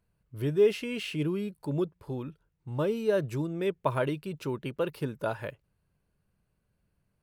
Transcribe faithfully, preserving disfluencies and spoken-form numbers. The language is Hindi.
विदेशी शिरुई कुमुद फूल मई या जून में पहाड़ी की चोटी पर खिलता है।